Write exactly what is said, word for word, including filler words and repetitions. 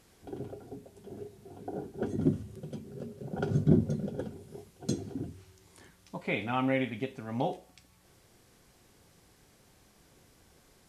Okay, now I'm ready to get the remote.